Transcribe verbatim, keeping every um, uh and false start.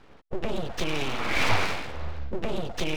B T B T